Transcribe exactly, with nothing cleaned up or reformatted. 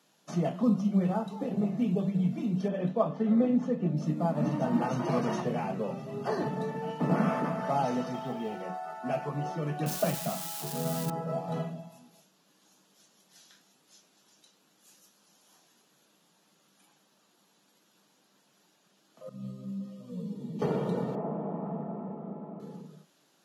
continuerà permettendovi di vincere le forze immense che vi separano dall'antro desperato. Vai, avventuriere, la tua missione ti aspetta.